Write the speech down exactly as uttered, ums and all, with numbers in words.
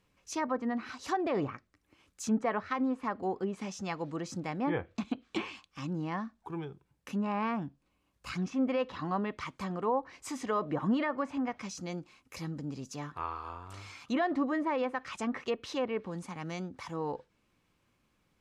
시아버지는 현대의학. 진짜로 한의사고 의사시냐고 물으신다면 예. 아니요. 그러면 그냥 당신들의 경험을 바탕으로 스스로 명의라고 생각하시는 그런 분들이죠. 아. 이런 두 분 사이에서 가장 크게 피해를 본 사람은 바로